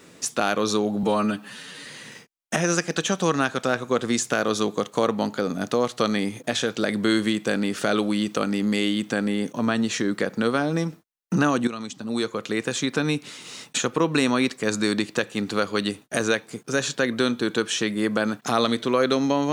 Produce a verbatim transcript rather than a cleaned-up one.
víztározókban. Ehhez ezeket a csatornákat, ágakat, víztározókat karban kellene tartani, esetleg bővíteni, felújítani, mélyíteni, a mennyiségüket növelni, ne adj Uramisten újakat létesíteni, és a probléma itt kezdődik tekintve, hogy ezek az esetek döntő többségében állami tulajdonban van,